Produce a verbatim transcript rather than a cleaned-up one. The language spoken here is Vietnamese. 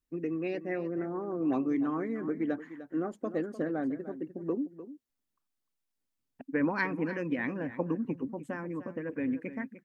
Đừng nghe theo nó mọi người nói, bởi vì là nó có thể nó sẽ là những cái thông tin không đúng. Về món ăn thì nó đơn giản là không đúng thì cũng không sao, nhưng mà có thể là về những cái khác